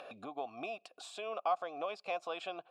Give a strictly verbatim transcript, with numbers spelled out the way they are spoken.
Google Meet soon offering noise cancellation